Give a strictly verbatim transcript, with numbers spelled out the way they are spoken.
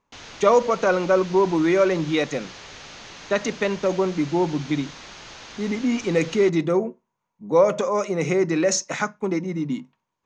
cowpotal ngal goobu wiyole njiyeten tati pentagonɗi goobu giri ɗiɗi ɗi ina keedi dow gooto o ina heedi les e hakkunde ɗiɗi ɗi